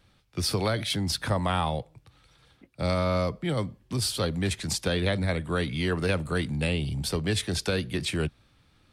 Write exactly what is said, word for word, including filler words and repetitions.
the selections come out, uh, you know, let's say Michigan State hadn't had a great year, but they have a great name. So Michigan State gets your